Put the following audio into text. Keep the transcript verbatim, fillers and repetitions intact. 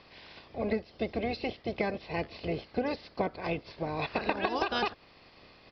Und jetzt begrüße ich die ganz herzlich. Grüß Gott, Alzwa. Grüß Gott.